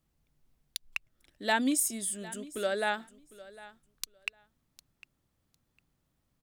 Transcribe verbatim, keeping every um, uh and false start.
Lamisi zu dukplɔla.